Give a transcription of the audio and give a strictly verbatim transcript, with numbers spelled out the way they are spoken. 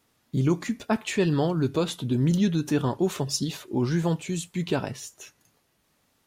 Il occupe actuellement le poste de milieu de terrain offensif au Juventus Bucarest.